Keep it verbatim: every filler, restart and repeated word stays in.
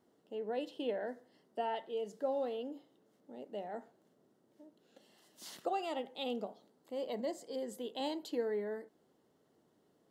okay, right here, that is going, right there, going at an angle, okay, and this is the anterior